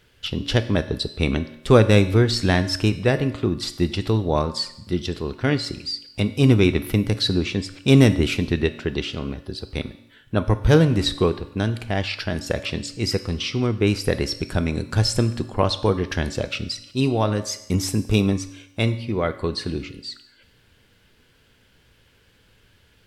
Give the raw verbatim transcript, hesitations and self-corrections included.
and check methods of payment to a diverse landscape that includes digital wallets, digital currencies, and innovative fintech solutions in addition to the traditional methods of payment. Now, propelling this growth of non-cash transactions is a consumer base that is becoming accustomed to cross-border transactions, e-wallets, instant payments, and Q R code solutions.